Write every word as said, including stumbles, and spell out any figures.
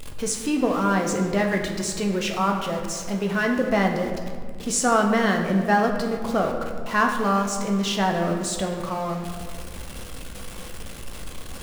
His feeble eyes endeavored to distinguish objects, and behind the bandit, he saw a man enveloped in a cloak, half lost in the shadow of a stone column.